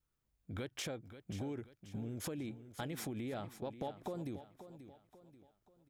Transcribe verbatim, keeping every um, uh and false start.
गच्छक, गूर, मूंगफली आनी फुलिया वा पॉपकॉर्न दिवप.